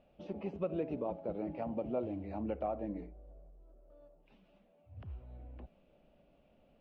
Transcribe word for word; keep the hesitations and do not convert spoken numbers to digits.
से किस बदले की बात कर रहे हैं कि हम बदला लेंगे, हम लटा देंगे?